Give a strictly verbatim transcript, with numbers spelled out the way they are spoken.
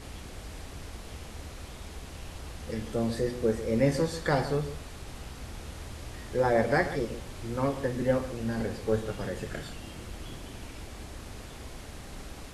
Entonces, pues en esos casos, la verdad que no tendría una respuesta para ese caso.